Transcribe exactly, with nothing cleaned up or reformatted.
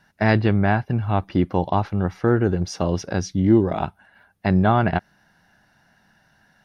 Adnyamathanha people often refer to themselves as Yura, and non